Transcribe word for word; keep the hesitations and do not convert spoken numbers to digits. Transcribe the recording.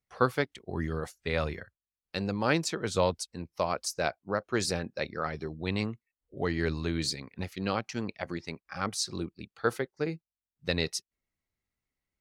perfect or you're a failure. And the mindset results in thoughts that represent that you're either winning or you're losing. And if you're not doing everything absolutely perfectly, then it's